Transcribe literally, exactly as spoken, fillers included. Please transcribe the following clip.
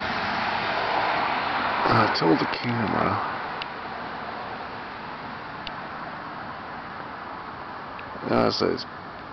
Uh, tell the camera. Uh, it says